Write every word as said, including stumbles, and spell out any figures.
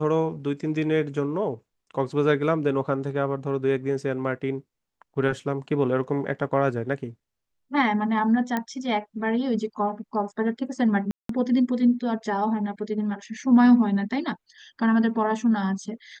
ধরো দুই তিন দিনের জন্য কক্সবাজার গেলাম, দেন ওখান থেকে আবার ধরো দুই একদিন সেন্ট মার্টিন ঘুরে আসলাম, কি বলো এরকম একটা করা যায় নাকি? হ্যাঁ, মানে আমরা চাচ্ছি যে একবারই ওই যে ক- কক্সবাজার থেকে সেন্ট মার্টিন, প্রতিদিন প্রতিদিন তো আর যাওয়া হয় না, প্রতিদিন মানুষের সময়ও হয় না, তাই না? কারণ আমাদের পড়াশোনা আছে।